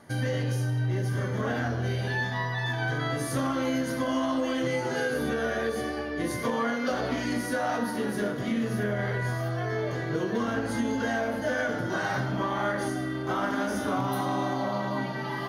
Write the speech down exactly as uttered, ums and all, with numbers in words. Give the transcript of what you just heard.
Fix is for Bradley. The song is for winning losers. It's for lucky substance abusers, the ones who left their black marks on us all.